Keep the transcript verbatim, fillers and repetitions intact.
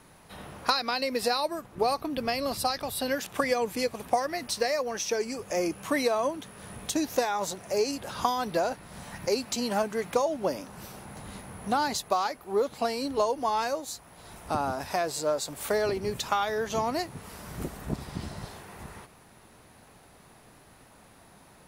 Hi, my name is Albert. Welcome to Mainland Cycle Center's Pre-Owned Vehicle Department. Today I want to show you a pre-owned two thousand eight Honda eighteen hundred Goldwing. Nice bike, real clean, low miles, uh, has uh, some fairly new tires on it.